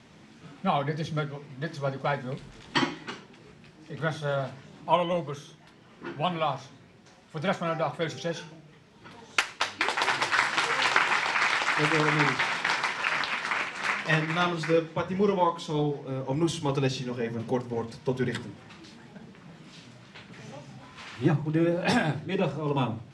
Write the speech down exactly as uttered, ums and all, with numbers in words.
Nou, dit is, met, dit is wat ik kwijt wil. Ik wens uh, alle lopers, wandelaars, voor de rest van de dag veel succes. En namens de Parti Moerawak zal uh, Omnoes Matalessi nog even een kort woord tot u richten. Ja, goedemiddag allemaal.